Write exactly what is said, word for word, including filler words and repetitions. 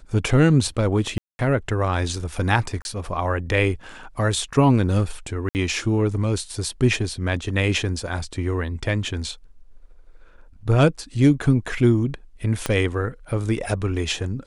The terms by which he characterized the fanatics of our day are strong enough to reassure the most suspicious imaginations as to your intentions. But you conclude in favor of the abolition